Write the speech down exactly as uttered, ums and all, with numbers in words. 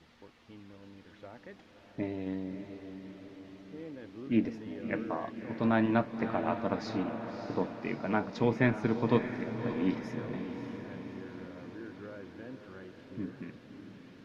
fourteen millimeter socket. えー、いいですね。やっぱ大人になってから新しいことっていうか、なんか挑戦することっていうのがいいですよね。うんうん